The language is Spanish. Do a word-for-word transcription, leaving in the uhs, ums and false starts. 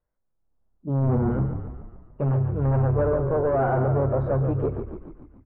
Y que me, me recuerda un poco a lo que pasó aquí, que